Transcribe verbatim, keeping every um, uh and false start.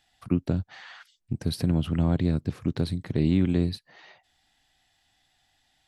fruta. Entonces tenemos una variedad de frutas increíbles.